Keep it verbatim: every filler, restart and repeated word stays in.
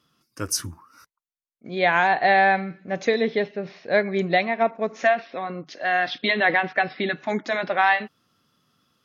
dazu? Ja, ähm, natürlich ist es irgendwie ein längerer Prozess und äh, spielen da ganz, ganz viele Punkte mit rein.